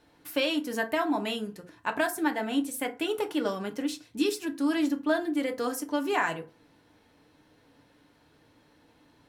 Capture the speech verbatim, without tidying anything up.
Feitos até o momento aproximadamente setenta quilômetros de estruturas do Plano Diretor Cicloviário.